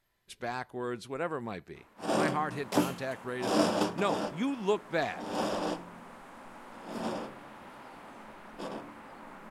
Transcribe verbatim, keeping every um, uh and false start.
backwards, whatever it might be. My heart hit contact rate. No, you look bad.